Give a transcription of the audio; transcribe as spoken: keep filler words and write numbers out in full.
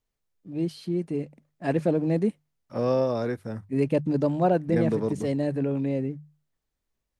بالشيتي. عارفها الأغنية دي؟ اه عارفها. دي كانت مدمرة الدنيا جامدة في برضه. التسعينات الأغنية دي.